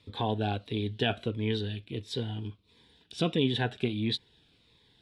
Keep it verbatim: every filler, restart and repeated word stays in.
call that the depth of music. It's um, something you just have to get used to.